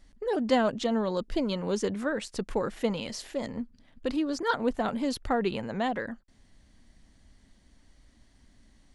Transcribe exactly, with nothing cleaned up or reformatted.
No doubt general opinion was adverse to poor Phineas Finn, but he was not without his party in the matter.